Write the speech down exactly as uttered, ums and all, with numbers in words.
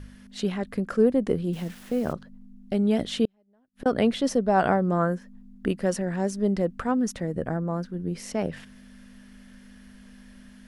She had concluded that he had failed, and yet she had not felt anxious about Armand because her husband had promised her that Armand would be safe.